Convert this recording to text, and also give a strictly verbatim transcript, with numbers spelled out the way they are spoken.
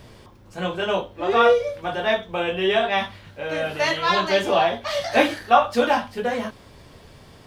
สนุกสนุกแล้วก็มันจะได้เบิร์นเยอะๆไงเออเดี๋ยวนี้หุ่นสวยๆเอ้ยแล้วชุดอะชุดได้ยัง